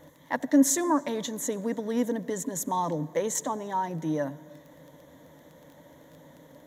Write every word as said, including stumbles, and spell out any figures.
At the Consumer Agency, we believe in a business model based on the idea